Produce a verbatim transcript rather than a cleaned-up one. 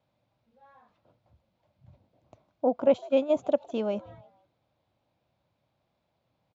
укрощение строптивой